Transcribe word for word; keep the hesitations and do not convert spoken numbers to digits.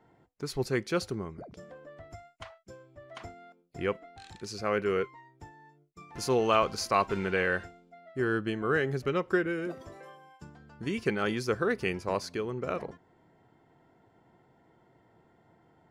This will take just a moment. Yep, this is how I do it. This will allow it to stop in midair. Your Beamerang has been upgraded. V can now use the Hurricane Toss skill in battle.